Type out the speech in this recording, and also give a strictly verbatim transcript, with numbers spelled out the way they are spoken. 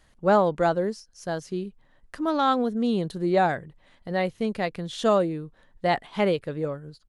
"Well, brothers," says he, "come along with me into the yard, and I think I can show you that headache of yours."